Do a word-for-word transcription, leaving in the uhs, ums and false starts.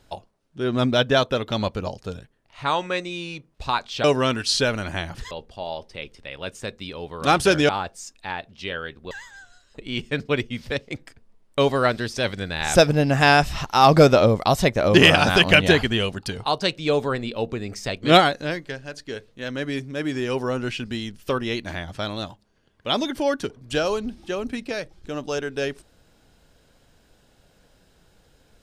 Oh, I doubt that'll come up at all today. How many pot shots? Over under seven and a half. Will Paul take today? Let's set the over. I'm setting the shots at Jared. Will. Ian, what do you think? Over under seven and a half. Seven and a half. I'll go the over. I'll take the over. Yeah, on that I think one, I'm yeah. taking the over too. I'll take the over in the opening segment. All right, okay, that's good. Yeah, maybe maybe the over under should be thirty-eight and a half. I don't know, but I'm looking forward to it. Joe and Joe and P K coming up later today.